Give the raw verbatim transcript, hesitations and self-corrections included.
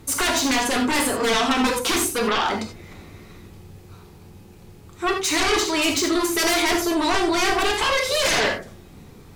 scratching us, and presently our humbles kiss the rod. How churlishly each little sinner has so willingly I would have had her here!